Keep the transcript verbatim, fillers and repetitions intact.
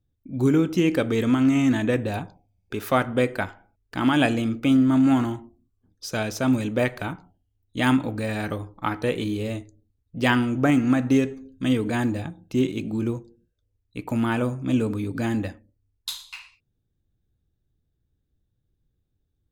Gulu tye i kabedo mangen adada pi Fort Becka ka ma lalim piny ma munu Sir Samuel Becka yam ogero otte iye. Jang beng madit me Uganda tye i gulu i kumalo me lobo Uganda.